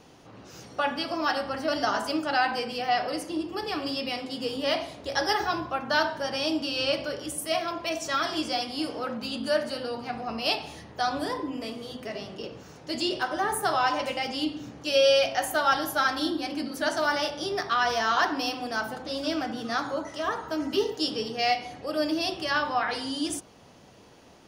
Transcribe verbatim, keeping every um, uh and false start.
पर्दे को हमारे ऊपर जो है लाजिम करार दे दिया है। और इसकी हिकमत अमली ये बयान की गई है कि अगर हम पर्दा करेंगे तो इससे हम पहचान ली जाएंगी और दीगर जो लोग हैं वो हमें तंग नहीं करेंगे। तो जी अगला सवाल है बेटा जी कि सवाल सानी यानी कि दूसरा सवाल है, इन आयात में मुनाफिकीन मदीना को क्या तंबीह की गई है और उन्हें क्या वाइस